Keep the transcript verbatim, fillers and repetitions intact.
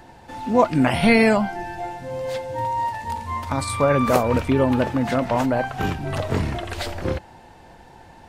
What in the hell? I swear to God, if you don't let me jump on that...